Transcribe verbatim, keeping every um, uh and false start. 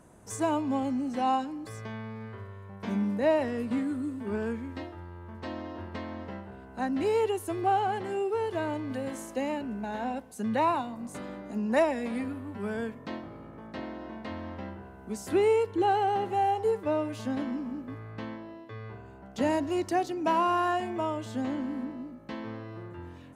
someone's arms, and there you were. I needed someone who would understand my ups and downs, and there you were. With sweet love and devotion, gently touching my emotion.